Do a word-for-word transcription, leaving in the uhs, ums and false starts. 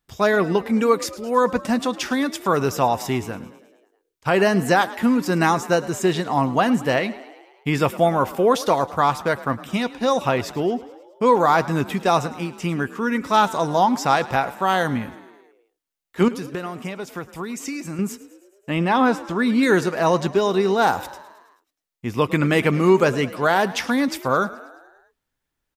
player looking to explore a potential transfer this offseason. Tight end Zach Kuntz announced that decision on Wednesday. He's a former four-star prospect from Camp Hill High School who arrived in the two thousand eighteen recruiting class alongside Pat Freiermuth. Kuntz has been on campus for three seasons, and he now has three years of eligibility left. He's looking to make a move as a grad transfer.